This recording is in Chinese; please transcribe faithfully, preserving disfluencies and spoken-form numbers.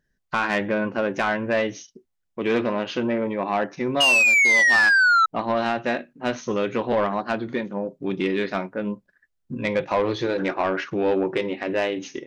他还跟他的家人在一起。我觉得可能是那个女孩听到了他说的话，然后他在他死了之后，然后他就变成蝴蝶，就想跟那个逃出去的女孩说，我跟你还在一起。